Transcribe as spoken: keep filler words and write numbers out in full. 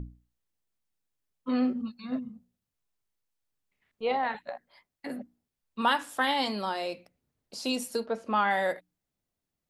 Mhm. Yeah. 'Cause my friend, like, she's super smart.